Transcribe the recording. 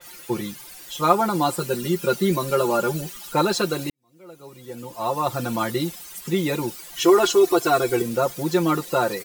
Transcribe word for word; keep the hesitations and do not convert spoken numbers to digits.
ಪುರಿ. ಶ್ರಾವಣ ಮಾಸದಲ್ಲಿ ಪ್ರತಿ ಮಂಗಳವಾರವೂ ಕಲಶದಲ್ಲಿ ಮಂಗಳಗೌರಿಯನ್ನು ಆವಾಹನ ಮಾಡಿ ಸ್ತ್ರೀಯರು ಷೋಡಶೋಪಚಾರಗಳಿಂದ ಪೂಜೆ ಮಾಡುತ್ತಾರೆ.